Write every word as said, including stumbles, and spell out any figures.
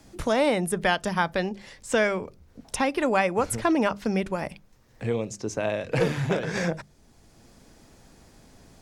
plans about to happen. So take it away. What's coming up for Midway? Who wants to say it?